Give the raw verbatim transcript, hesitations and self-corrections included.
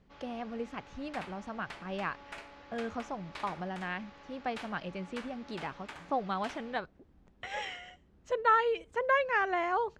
แกบริษัทที่แบบเราสมัครไปอ่ะเออเขาส่งตอบมาแล้วนะที่ไปสมัครเอเจนซี่ที่อังกฤษอ่ะเขาส่งมาว่าฉันแบบฉันได้ฉันได้งานแล้ว